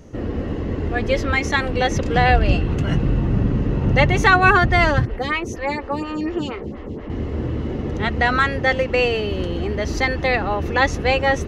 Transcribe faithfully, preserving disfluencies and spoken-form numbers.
Or just my sunglasses blurry. That is our hotel. Guys, we are going in here. At the Mandalay Bay, in the center of Las Vegas,